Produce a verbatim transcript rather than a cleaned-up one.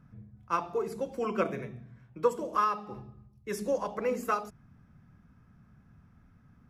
आपको इसको फुल कर देना है। दोस्तों आप इसको अपने हिसाब से